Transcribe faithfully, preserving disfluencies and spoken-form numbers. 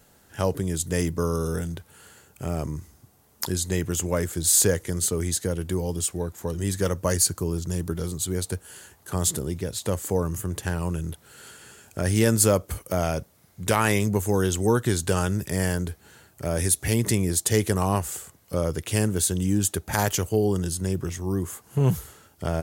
helping his neighbor, and um, his neighbor's wife is sick, and so he's got to do all this work for them. He's got a bicycle, his neighbor doesn't, so he has to constantly get stuff for him from town, and uh, he ends up uh, dying before his work is done, and uh, his painting is taken off uh, the canvas and used to patch a hole in his neighbor's roof. Hmm. Uh,